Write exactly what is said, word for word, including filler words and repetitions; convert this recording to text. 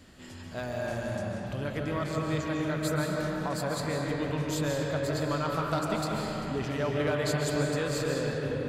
Eh, tot i aquest dimarts és un dia una mica estrany, el cert és que hem tingut uns eh, caps de setmana fantàstics i això ja obliga a aquests platgers eh,